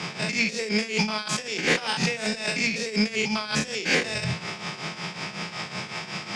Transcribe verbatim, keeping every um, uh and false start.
D J made my day. Goddamn, that D J made my day.